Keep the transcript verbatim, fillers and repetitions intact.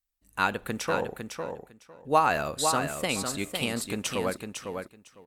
out of control, out of control. While, While some things some you things can't you control, can't control, control.